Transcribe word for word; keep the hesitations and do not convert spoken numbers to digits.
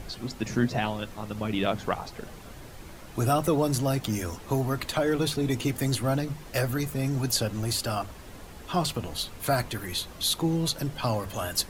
This was the true talent on the Mighty Ducks roster. Without the ones like you, who work tirelessly to keep things running, everything would suddenly stop. Hospitals, factories, schools, and power plants.